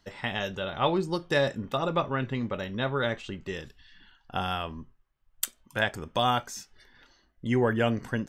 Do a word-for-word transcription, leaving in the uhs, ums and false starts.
I had that I always looked at and thought about renting, but I never actually did. Um, back of the box. You Are Young Prince